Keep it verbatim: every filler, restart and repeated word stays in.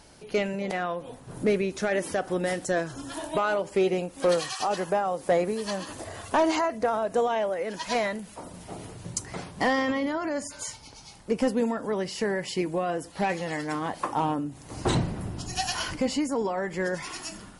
can, you know, maybe try to supplement uh, bottle feeding for Audra Bell's babies. And I'd had uh, Delilah in a pen, and I noticed, because we weren't really sure if she was pregnant or not, um, because she's a larger